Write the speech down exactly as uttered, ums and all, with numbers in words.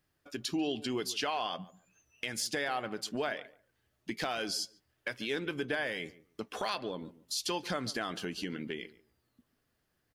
the tool do its job and stay out of its way. Because at the end of the day, the problem still comes down to a human being.